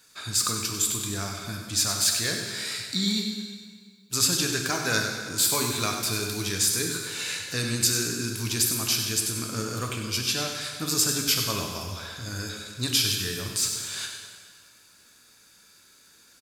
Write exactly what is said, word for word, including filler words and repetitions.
skończył studia pisarskie i w zasadzie dekadę swoich lat dwudziestych, między dwudziestym a trzydziestym rokiem życia, no w zasadzie przebalował, nie trzeźwiejąc.